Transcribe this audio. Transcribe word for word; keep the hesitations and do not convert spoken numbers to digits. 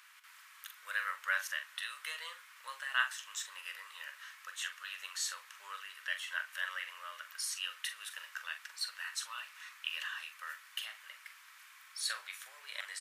whatever breaths that do get in, well, that oxygen's going to get in here, but you're breathing so poorly that you're not ventilating well that the C O two is going to collect, and so that's why you get hypercapnic. So before we end this